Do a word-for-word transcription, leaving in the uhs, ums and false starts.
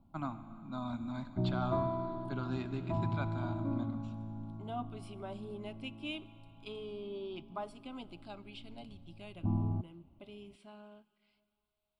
No, no, no, no he escuchado, pero ¿de, de qué se trata menos? No, pues imagínate que eh, básicamente Cambridge Analytica era como una empresa